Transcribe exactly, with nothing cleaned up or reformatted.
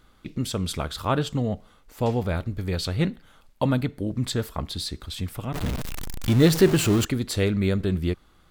dem som en slags rettesnor for, hvor verden bevæger sig hen, og man kan bruge dem til at fremtidssikre sin forretning. I næste episode skal vi tale mere om den virkelighed,